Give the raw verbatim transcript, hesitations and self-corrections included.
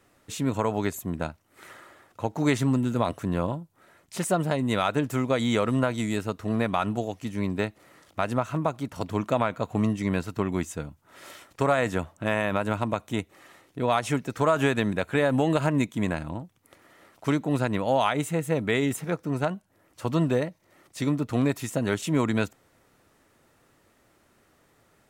열심히 걸어보겠습니다. 걷고 계신 분들도 많군요. 칠삼사이 님, 아들 둘과 이 여름 나기 위해서 동네 만보 걷기 중인데 마지막 한 바퀴 더 돌까 말까 고민 중이면서 돌고 있어요. 돌아야죠. 네, 마지막 한 바퀴. 이거 아쉬울 때 돌아줘야 됩니다. 그래야 뭔가 한 느낌이 나요. 구육공사 님, 어, 아이 셋에 매일 새벽 등산? 저던데 지금도 동네 뒷산 열심히 오르면서